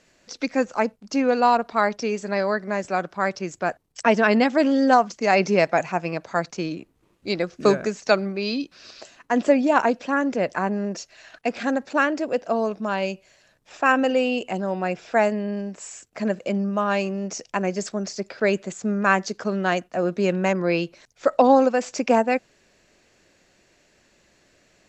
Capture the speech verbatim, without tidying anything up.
because I do a lot of parties and I organize a lot of parties, but I I never loved the idea about having a party, you know, focused yeah. on me. And so, yeah, I planned it, and I kind of planned it with all of my family and all my friends kind of in mind. And I just wanted to create this magical night that would be a memory for all of us together.